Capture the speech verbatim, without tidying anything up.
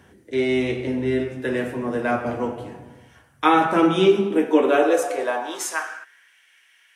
eh, en el teléfono de la parroquia. Ah, también recordarles que la misa